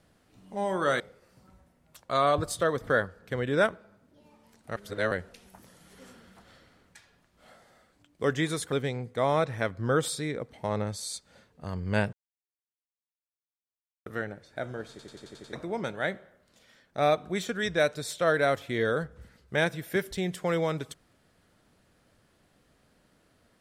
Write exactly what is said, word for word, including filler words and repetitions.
All right. Uh, let's start with prayer. Can we do that? Yeah. All right. Lord Jesus, living God, have mercy upon us. Amen. Very nice. Have mercy. Like the woman, right? Uh, we should read that to start out here. Matthew fifteen, twenty-one to